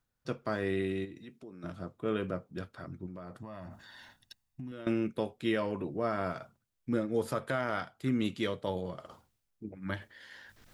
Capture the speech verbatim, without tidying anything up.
จะไปญี่ปุ่นนะครับก็เลยแบบอยากถามคุณบาสว่าเมืองโตเกียวหรือว่าเมืองโอซาก้าที่มีเกียวโตอ่ะงงไหม